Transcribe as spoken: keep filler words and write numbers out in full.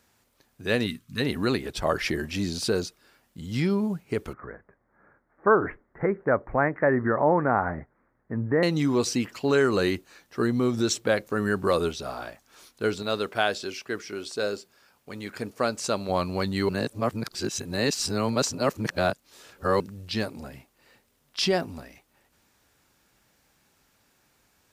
Then he, then he really gets harsh here. Jesus says, you hypocrite, first take the plank out of your own eye, and then you will see clearly to remove the speck from your brother's eye. There's another passage of Scripture that says, when you confront someone, when you or gently, gently.